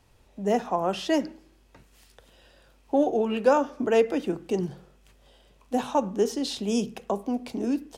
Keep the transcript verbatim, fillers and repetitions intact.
Det har seg. Hun Olga ble på tjukken. Det hadde seg slik at en Knut